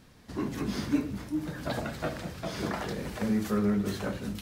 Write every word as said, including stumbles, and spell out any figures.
Okay. Any further discussion?